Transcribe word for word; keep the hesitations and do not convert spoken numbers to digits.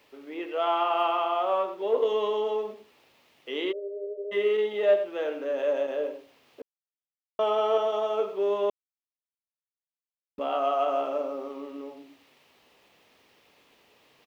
virago eyedvele virago